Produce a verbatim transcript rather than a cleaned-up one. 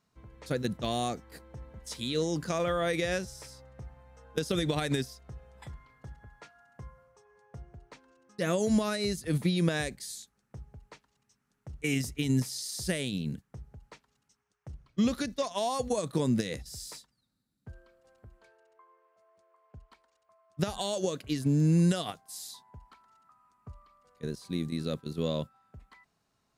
It's like the dark teal color, I guess. There's something behind this. Dhelmise V MAX is insane. Look at the artwork on this. The artwork is nuts. Okay, let's sleeve these up as well.